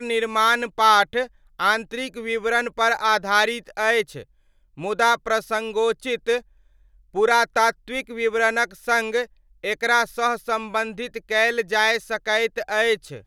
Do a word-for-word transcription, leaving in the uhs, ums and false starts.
निर्माण पाठ आन्तरिक विवरणपर आधारित अछि, मुदा प्रसङ्गोचित पुरातात्विक विवरणक सङ्ग एकरा सहसम्बन्धित कयल जाय सकैत अछि।